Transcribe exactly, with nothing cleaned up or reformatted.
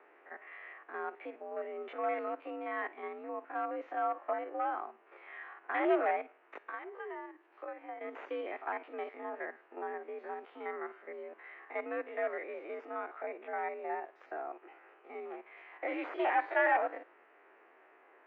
uh, people would enjoy looking at, and you will probably sell quite well. Anyway, I'm going to go ahead and see if I can make another one of these on camera for you. I moved it over. It is not quite dry yet, so anyway. As you see, I started out with a